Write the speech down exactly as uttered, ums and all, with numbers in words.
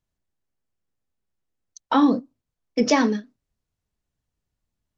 哦，是这样吗？